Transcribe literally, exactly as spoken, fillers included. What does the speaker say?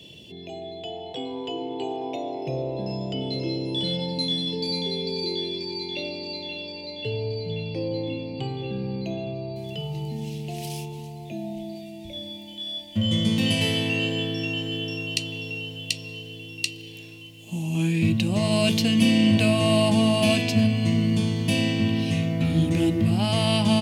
Oi, dorten, dorten, niemand war